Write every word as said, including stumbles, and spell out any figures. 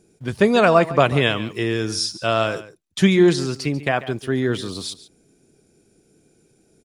the thing that I like about him is uh, two years as a team captain, three years as a